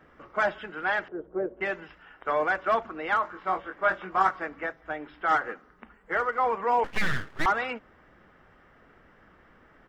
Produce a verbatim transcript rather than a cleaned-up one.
Questions and answers, quiz kids. So let's open the Alka-Seltzer question box and get things started. Here we go with roll. Money.